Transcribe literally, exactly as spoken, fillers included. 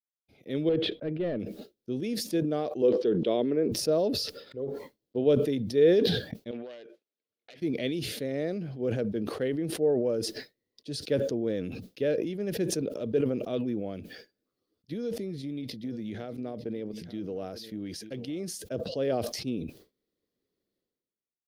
in which, again, the Leafs did not look their dominant selves. Nope. But what they did, and what I think any fan would have been craving for, was just get the win. Get, even if it's an, a bit of an ugly one, do the things you need to do that you have not been able to do the last few weeks against a playoff team.